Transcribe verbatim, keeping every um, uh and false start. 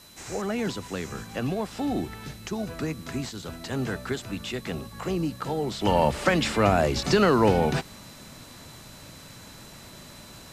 Four layers of flavor and more food. Two big pieces of tender, crispy chicken, creamy coleslaw, French fries, dinner roll.